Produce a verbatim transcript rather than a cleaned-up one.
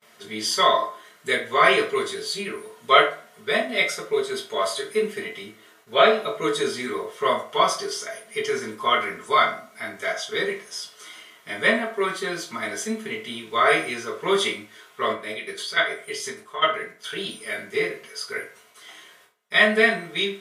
we saw that y approaches zero, but when x approaches positive infinity, y approaches zero from positive side. It is in quadrant one, and that's where it is. And when approaches minus infinity, y is approaching from negative side. It's in quadrant three, and there it is, correct? And then we